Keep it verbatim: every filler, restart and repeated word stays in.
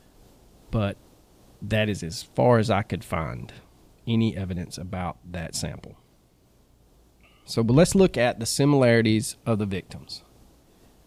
but that is as far as I could find any evidence about that sample. So, but let's look at the similarities of the victims.